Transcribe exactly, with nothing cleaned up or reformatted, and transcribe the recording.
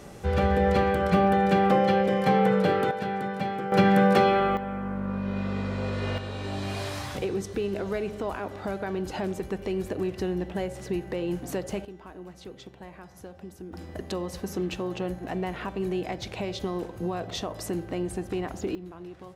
It was been a really thought out programme in terms of the things that we've done in the places we've been. So taking part in West Yorkshire Playhouse has opened some doors for some children, and then having the educational workshops and things has been absolutely invaluable.